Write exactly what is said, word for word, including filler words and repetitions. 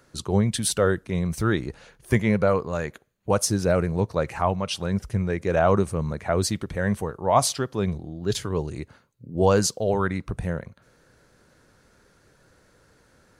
is going to start game three thinking about like, what's his outing look like? How much length can they get out of him? Like, how is he preparing for it? Ross Stripling literally was already preparing.